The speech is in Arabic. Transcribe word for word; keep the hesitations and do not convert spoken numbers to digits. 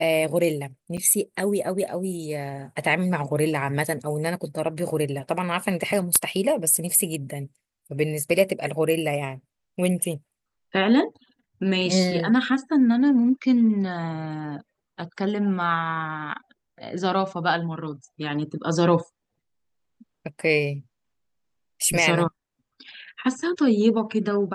آه غوريلا، نفسي قوي قوي قوي آه اتعامل مع غوريلا عامه، او ان انا كنت اربي غوريلا. طبعا عارفه ان دي حاجه مستحيله، بس نفسي جدا. فبالنسبه لي هتبقى الغوريلا يعني. وانتي؟ فعلا. ماشي، امم. انا حاسه ان انا ممكن آه، اتكلم مع زرافه بقى المره دي، يعني تبقى زرافه. اوكي. اشمعنى؟ بصراحه حاساها طيبه كده،